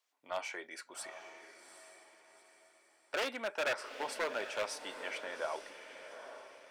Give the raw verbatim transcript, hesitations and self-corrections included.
našej diskusie. Prejdime teraz k poslednej časti dnešnej dávky.